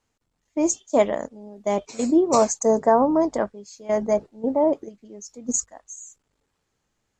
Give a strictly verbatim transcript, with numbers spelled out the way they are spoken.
Fitzgerald knew that Libby was the government official that Miller refused to discuss.